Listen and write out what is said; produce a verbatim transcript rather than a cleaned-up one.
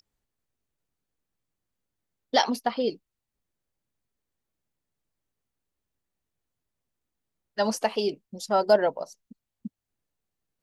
لا مستحيل. ده مستحيل، مش هجرب اصلا.